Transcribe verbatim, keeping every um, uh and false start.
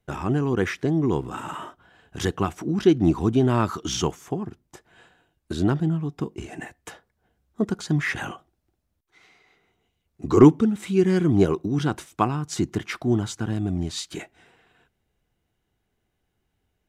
Hannelore Štenglová řekla v úředních hodinách sofort, znamenalo to ihned. No tak jsem šel. Gruppenführer měl úřad v paláci Trčků na Starém Městě.